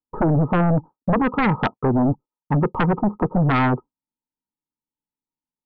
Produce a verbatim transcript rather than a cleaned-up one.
through his own middle-class upbringing and the poverty-stricken yard.